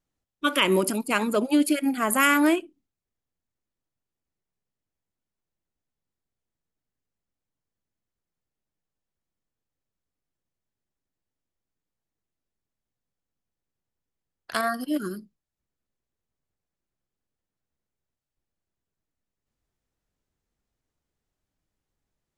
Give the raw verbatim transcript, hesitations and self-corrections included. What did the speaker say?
Hoa cải màu trắng trắng giống như trên Hà Giang ấy. À thế hả?